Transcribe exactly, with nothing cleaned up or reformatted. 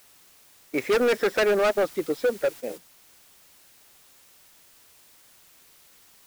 Y si es necesario nueva constitución también.